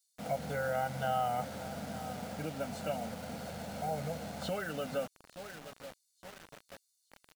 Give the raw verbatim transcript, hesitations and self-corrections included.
Up there on, uh, he lives on Stone. Oh, no. Sawyer lives up. Sawyer lives up.